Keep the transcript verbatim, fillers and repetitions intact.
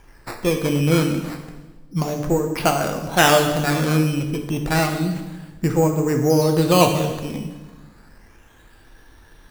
They're gonna move. My poor child, how can I earn the fifty pounds before the reward is offered to me?